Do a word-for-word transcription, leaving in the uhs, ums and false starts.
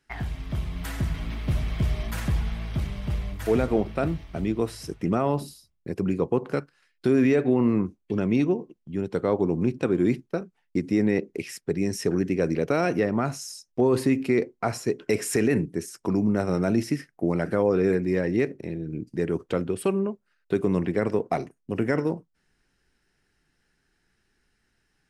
Hola, ¿cómo están, amigos estimados en este público podcast? Estoy hoy día con un, un amigo y un destacado columnista, periodista, que tiene experiencia política dilatada y además puedo decir que hace excelentes columnas de análisis, como la acabo de leer el día de ayer en el Diario Austral de Osorno. Estoy con don Ricardo Albo. Don Ricardo,